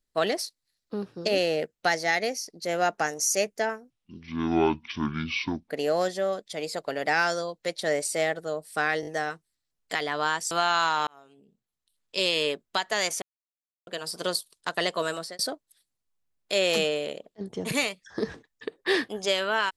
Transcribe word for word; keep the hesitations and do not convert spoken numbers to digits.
frijoles. Ujú. Eh, Pallares lleva panceta, Lleva chorizo. criollo, chorizo colorado, pecho de cerdo, falda, calabaza, va, eh, pata de cerdo, que nosotros acá le comemos eso. Eh, Entiendo. Lleva